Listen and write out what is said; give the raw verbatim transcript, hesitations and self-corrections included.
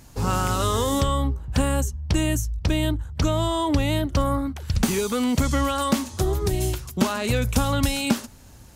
How long has this been going on? You've been creeping around on me. Why you're calling me?